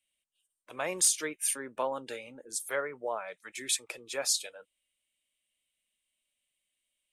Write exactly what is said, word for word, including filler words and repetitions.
The main street through Bolondine is very wide, reducing congestion and